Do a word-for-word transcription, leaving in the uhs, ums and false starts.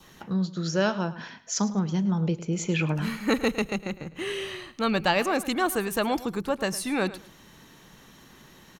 onze douze heures, heu, sans qu'on vienne m'embêter ces jours-là. Non, mais tu as raison et ce qui est bien, ça v ça montre que toi, tu assumes, heu, t